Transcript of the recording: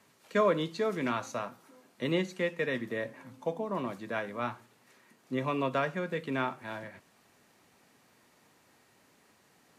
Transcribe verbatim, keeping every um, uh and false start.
今日日曜日の朝、エヌエイチケー テレビで心の時代は日本の代表的な